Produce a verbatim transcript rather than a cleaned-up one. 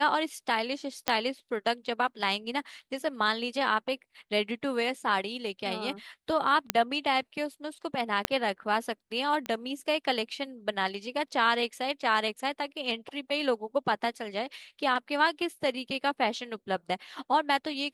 और stylish stylish product जब आप लाएंगी ना, जैसे मान लीजिए आप एक रेडी टू वेयर साड़ी लेके आई है, हाँ तो आप डमी टाइप के उसमें उसको पहना के रखवा सकती हैं, और डमीज का एक कलेक्शन बना लीजिएगा, चार एक साइड चार एक साइड, ताकि एंट्री पे ही लोगों को पता चल जाए कि आपके वहाँ किस तरीके का फैशन उपलब्ध है। और मैं तो ये